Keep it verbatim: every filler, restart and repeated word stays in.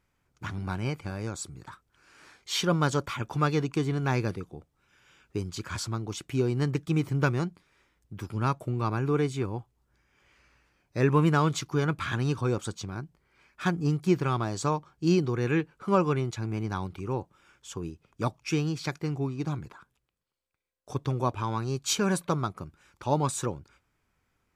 낭만의 대화였습니다. 실험마저 달콤하게 느껴지는 나이가 되고 왠지 가슴 한 곳이 비어있는 느낌이 든다면 누구나 공감할 노래지요. 앨범이 나온 직후에는 반응이 거의 없었지만 한 인기 드라마에서 이 노래를 흥얼거리는 장면이 나온 뒤로 소위 역주행이 시작된 곡이기도 합니다. 고통과 방황이 치열했던 만큼 더 멋스러운